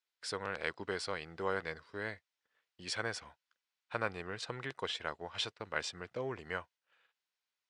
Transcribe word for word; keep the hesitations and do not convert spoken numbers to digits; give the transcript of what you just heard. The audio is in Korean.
백성을 애굽에서 인도하여 낸 후에 이 산에서 하나님을 섬길 것이라고 하셨던 말씀을 떠올리며